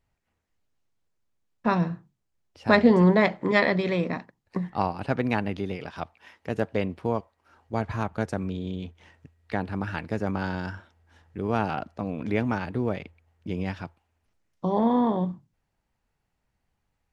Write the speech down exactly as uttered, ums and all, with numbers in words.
ค่ะหใช่มายถึงงานงานอดิเรกอ่ะอ๋อถ้าเป็นงานในอดิเรกเหรอครับก็จะเป็นพวกวาดภาพก็จะมีการทำอาหารก็จะมาหรือว่าต้องเลี้ยงหมาด้วยอย่างเงี้ยครับอ๋อ